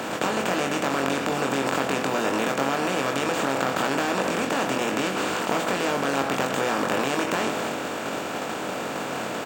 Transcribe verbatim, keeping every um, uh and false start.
කල්ලතලේදී තමන් මේ පුහුණු වීම කටයුතු වල නිරත වන්නේ. ඒ වගේම ශ්‍රී ලංකා කණ්ඩායම ඉරිදා දිනේදී ඕස්ට්‍රේලියාව බලා පිටත් ව යාමට නියමිතයි.